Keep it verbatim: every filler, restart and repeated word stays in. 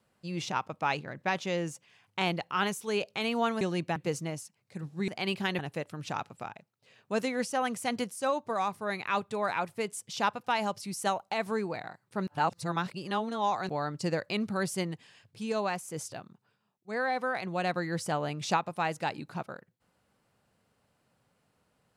use Shopify here at Betches. And honestly, anyone with really bad business could reap any kind of benefit from Shopify. Whether you're selling scented soap or offering outdoor outfits, Shopify helps you sell everywhere, from the to their in-person P O S system. Wherever and whatever you're selling, Shopify's got you covered.